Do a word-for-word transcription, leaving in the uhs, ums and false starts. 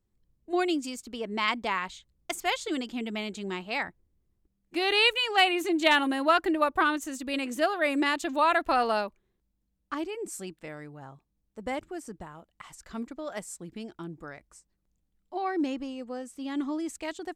Mornings used to be a mad dash, especially when it came to managing my hair. Good evening, ladies and gentlemen. Welcome to what promises to be an exhilarating match of water polo. I didn't sleep very well. The bed was about as comfortable as sleeping on bricks. Or maybe it was the unholy schedule that